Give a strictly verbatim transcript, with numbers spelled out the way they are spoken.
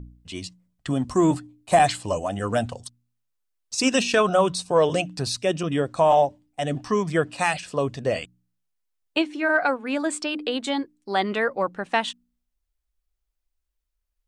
to improve cash flow on your rentals. See the show notes for a link to schedule your call and improve your cash flow today. If you're a real estate agent, lender, or professional,